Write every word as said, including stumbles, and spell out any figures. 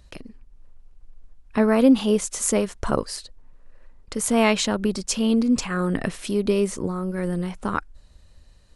I write in haste to save post, to say I shall be detained in town a few days longer than I thought.